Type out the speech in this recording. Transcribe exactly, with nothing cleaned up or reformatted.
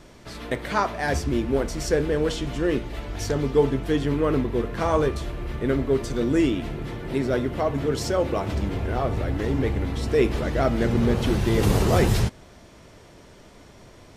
A cop asked me once, he said, man, what's your dream? I said, I'm gonna go Division One, I'm gonna go to college, and I'm gonna go to the league. And he's like, you'll probably go to cell block D. And I was like, man, you're making a mistake. Like, I've never met you a day in my life.